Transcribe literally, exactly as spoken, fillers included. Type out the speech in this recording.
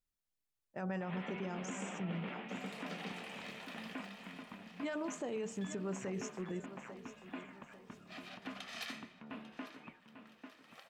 É o melhor material, sim. E eu não sei, assim, se você estuda e se você estuda.